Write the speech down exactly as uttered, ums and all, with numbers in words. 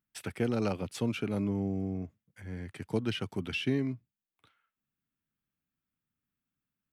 להסתכל על הרצון שלנו אה, כקודש הקודשים,